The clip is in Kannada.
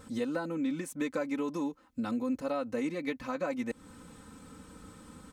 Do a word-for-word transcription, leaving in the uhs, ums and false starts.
ಎಲ್ಲಾನು ನಿಲ್ಲಿಸ್ಬೇಕಾಗಿರೋದು ನಂಗೊಂಥರ ಧೈರ್ಯ ಗೆಟ್ಟ ಹಾಗಾಗಿದೆ.